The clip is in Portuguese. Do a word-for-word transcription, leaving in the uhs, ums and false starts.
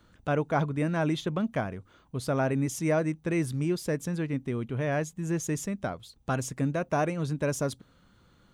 para o cargo de analista bancário. O salário inicial é de três mil setecentos e oitenta e oito reais e dezesseis centavos. Para se candidatarem, os interessados